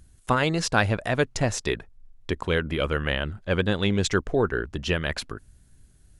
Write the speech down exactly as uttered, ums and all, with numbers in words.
"Finest I have ever tested," declared the other man, evidently Mister Porter, the gem expert.